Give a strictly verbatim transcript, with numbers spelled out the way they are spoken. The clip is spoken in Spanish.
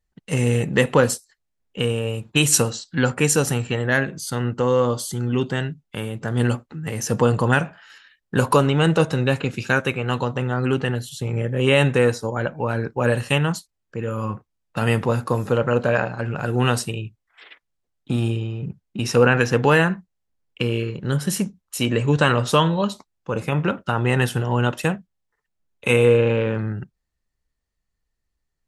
Eh, después, eh, quesos. Los quesos en general son todos sin gluten, eh, también los, eh, se pueden comer. Los condimentos tendrías que fijarte que no contengan gluten en sus ingredientes o, al- o al- o alergenos, pero también puedes comprarte a- a- algunos y, y, y seguramente se puedan. Eh, no sé si, si les gustan los hongos, por ejemplo, también es una buena opción. Eh,